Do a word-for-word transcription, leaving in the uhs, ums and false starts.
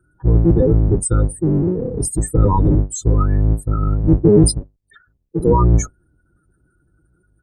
موجودة بتساعد في استشفاء العضلات بسرعة يعني، فدي كويسة. وطبعا مش